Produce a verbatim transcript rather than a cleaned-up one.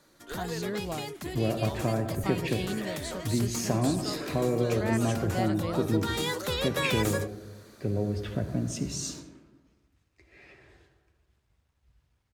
Well, I tried to capture these sounds, however the microphone couldn't capture the lowest frequencies.